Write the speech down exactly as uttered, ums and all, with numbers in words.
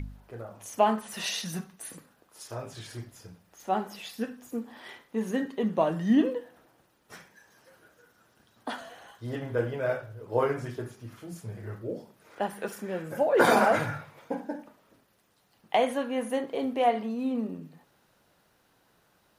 Genau. zwanzig siebzehn. zwanzig siebzehn. zwanzig siebzehn. Wir sind in Berlin. Jeden Berliner rollen sich jetzt die Fußnägel hoch. Das ist mir so egal. Also wir sind in Berlin.